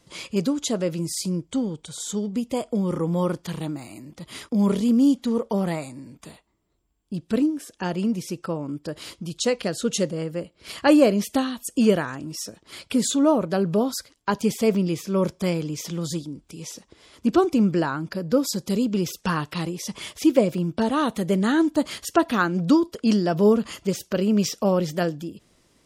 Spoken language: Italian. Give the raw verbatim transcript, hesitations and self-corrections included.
e Duce aveva sentut subite un rumor tremendo, un rimitur orrente. I prince a rendisi conto di ciò che al succedeve, a ieri in staz i rains, che sull'or dal bosco attiesevin lis lortelis losintis. Di ponte in blanc, dos terribili spacaris, si veve imparata denant spacan dut il lavor des primis oris dal dì.